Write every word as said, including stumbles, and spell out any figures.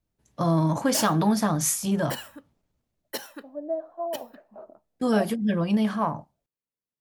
嗯、会想东想西的，我会内耗是吗？对，就很容易内耗。